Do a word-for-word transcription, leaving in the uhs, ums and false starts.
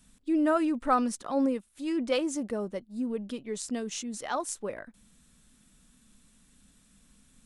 You know you promised only a few days ago that you would get your snowshoes elsewhere.